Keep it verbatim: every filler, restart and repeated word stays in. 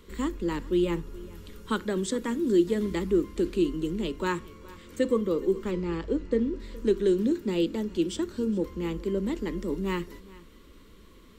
khác là Bryansk. Hoạt động sơ tán người dân đã được thực hiện những ngày qua. Phía quân đội Ukraine ước tính lực lượng nước này đang kiểm soát hơn một nghìn ki lô mét lãnh thổ Nga.